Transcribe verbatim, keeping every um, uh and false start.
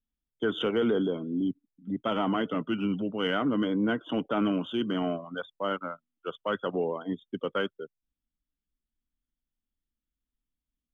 quels seraient le, le, les, les paramètres un peu du nouveau programme. Là, maintenant qu'ils sont annoncés, bien, on espère, j'espère que ça va inciter peut-être